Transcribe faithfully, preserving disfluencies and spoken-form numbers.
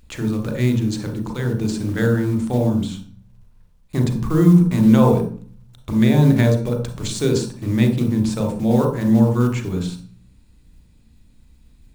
Teachers of the ages have declared this in varying forms. And to prove and know it, a man has but to persist in making himself more and more virtuous